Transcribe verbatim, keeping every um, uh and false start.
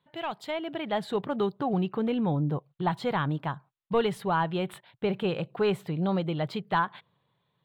però celebre dal suo prodotto unico nel mondo, la ceramica. Bolesławiec, perché è questo il nome della città,